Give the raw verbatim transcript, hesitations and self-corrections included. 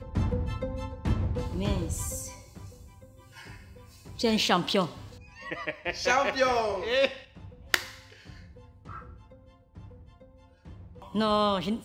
Mince. Tu es un champion. Champion. Non, je ne...